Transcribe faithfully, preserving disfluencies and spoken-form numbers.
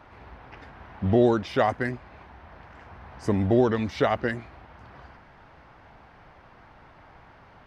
board shopping, some boredom shopping.